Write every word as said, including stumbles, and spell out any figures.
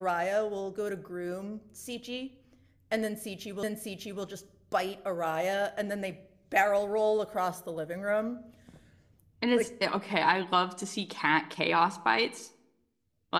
Araya will go to groom Sichi, and then Sichi will then Sichi will just bite Araya, and then they barrel roll across the living room. And it's like, okay. I love to see cat chaos bites.